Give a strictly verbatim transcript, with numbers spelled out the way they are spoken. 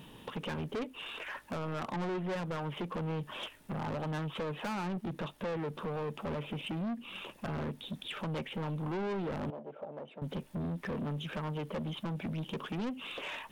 précarité. Euh, en Lozère, ben, on sait qu'on est, alors on a un C F A, hein, Hyperpel pour pour la C C I, euh, qui, qui font d'excellents boulots. Il y a, on a des formations techniques dans différents établissements publics et privés.